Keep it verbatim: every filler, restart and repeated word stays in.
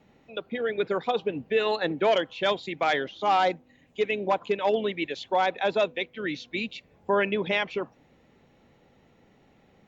Appearing with her husband Bill and daughter Chelsea by her side, giving what can only be described as a victory speech for a New Hampshire